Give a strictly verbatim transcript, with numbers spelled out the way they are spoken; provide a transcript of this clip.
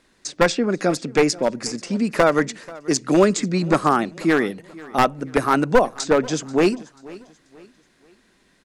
especially when it comes to baseball, because the T V coverage is going to be behind, period, uh, the, behind the book. So just wait